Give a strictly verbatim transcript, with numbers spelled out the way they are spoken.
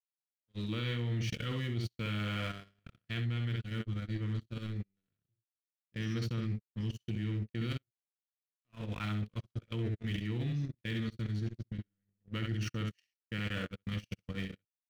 والله هو مش قوي بس آه، أحيانا بعمل حاجات غريبة مثلا، يعني مثلا في نص اليوم كده أو على متأخر أوي من اليوم تلاقيني مثلا نزلت من- بجري شوية في الشارع بتمشى شوية.